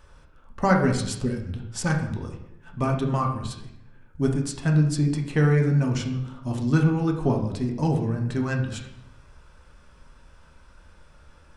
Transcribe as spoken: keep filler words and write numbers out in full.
Progress is threatened, secondly, by democracy, with its tendency to carry the notion of literal equality over into industry.